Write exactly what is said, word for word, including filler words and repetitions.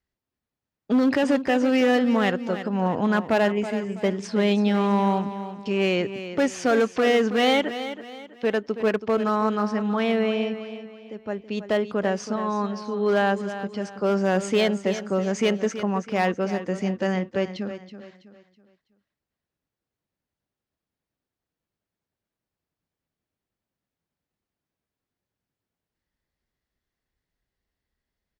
Nunca sé qué ha subido el muerto, como una parálisis del sueño que pues solo puedes ver, pero tu cuerpo no, no se mueve, te palpita el corazón, sudas, escuchas cosas, sientes cosas, sientes como que algo se te sienta en el pecho.